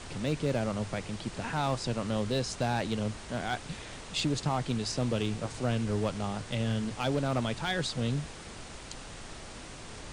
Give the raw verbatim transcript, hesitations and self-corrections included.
can make it. I don't know if I can keep the house. I don't know this, that, you know. I, she was talking to somebody, a friend or whatnot, and I went out on my tire swing,